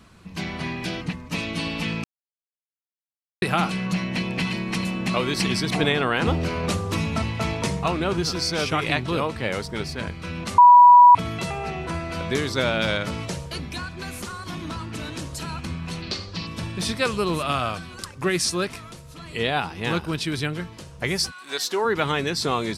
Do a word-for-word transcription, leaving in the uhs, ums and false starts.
Hot. Oh, this is this Bananarama? Oh no, this is uh, Shocking the act- Blue. Okay, I was going to say. There's a. She's got a little uh, Grace Slick. Yeah, yeah. Look when she was younger. I guess the story behind this song is